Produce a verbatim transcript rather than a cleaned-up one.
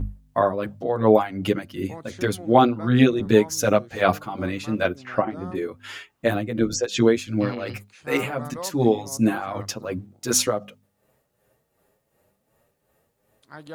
are like borderline gimmicky. Like there's one really big setup payoff combination that it's trying to do. And I get into a situation where like they have the tools now to like disrupt